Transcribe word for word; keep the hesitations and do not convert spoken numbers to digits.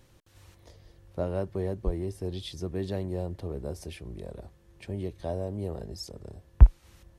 فقط باید با یه سری چیزا بجنگم تا به دستشون بیارم، چون یک قدم یه من ایستاده.